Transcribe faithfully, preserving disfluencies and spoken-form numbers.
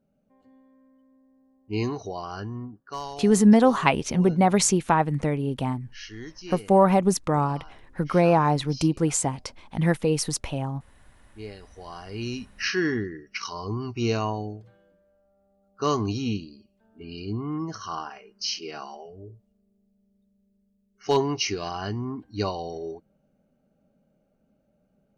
She was a middle height and would never see five and thirty again. Her forehead was broad, her gray eyes were deeply set, and her face was pale.